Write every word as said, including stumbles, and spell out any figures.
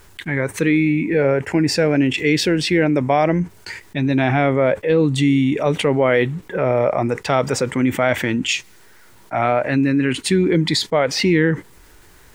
I got three uh, twenty-seven inch Acers here on the bottom, and then I have a L G ultra wide uh, on the top. That's a twenty-five inch, uh, and then there's two empty spots here